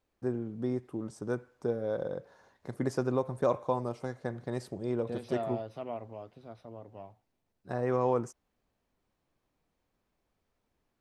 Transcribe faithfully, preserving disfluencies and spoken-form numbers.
البيت والاستادات آه، كان في الاستاد اللي هو كان فيه ارقام ده، مش فاكر كان كان اسمه ايه لو تفتكروا. تسعة سبعة أربعة، تسعة سبعة أربعة. ايوه هو